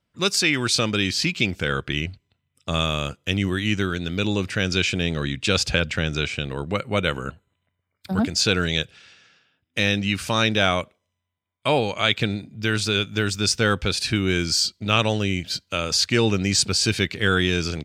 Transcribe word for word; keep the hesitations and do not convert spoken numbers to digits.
let's say you were somebody seeking therapy, uh, and you were either in the middle of transitioning or you just had transition or wh- whatever, uh-huh. or considering it, and you find out, oh, I can, there's a, there's this therapist who is not only uh, skilled in these specific areas and